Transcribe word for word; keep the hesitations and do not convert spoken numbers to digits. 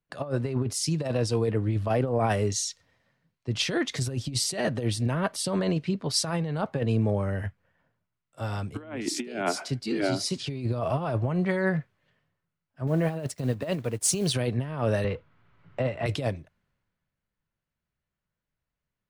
oh, they would see that as a way to revitalize the church. Because like you said, there's not so many people signing up anymore um, in right, the States yeah, to do yeah. this. You sit here, you go, oh, I wonder, I wonder how that's going to bend. But it seems right now that it, again,